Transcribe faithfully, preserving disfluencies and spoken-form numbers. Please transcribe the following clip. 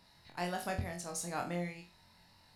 I left my parents' house, I got married,